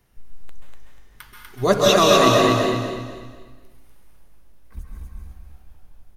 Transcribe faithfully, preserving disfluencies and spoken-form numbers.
What shall I do?